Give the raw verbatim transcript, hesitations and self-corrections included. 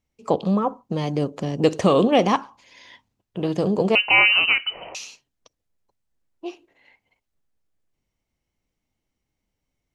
cột mốc mà được được thưởng rồi đó. Được thưởng cũng